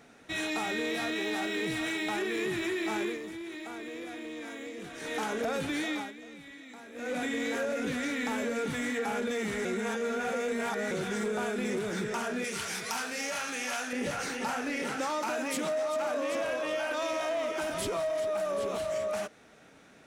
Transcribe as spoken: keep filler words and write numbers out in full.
Allez, allez, allez, allez, allez, allez, allez, allez, allez, allez, allez,